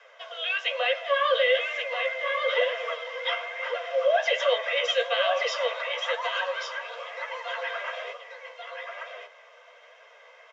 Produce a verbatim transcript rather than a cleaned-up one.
Losing my palace. Losing my palace. What is all this about? What is all this about?